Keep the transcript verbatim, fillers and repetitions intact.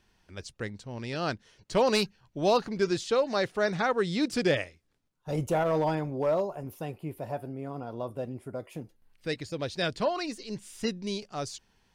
And let's bring Tony on. Tony, welcome to the show, my friend. How are you today? Hey, Daryl, I am well, and thank you for having me on. I love that introduction. Thank you so much. Now, Tony's in Sydney, Australia.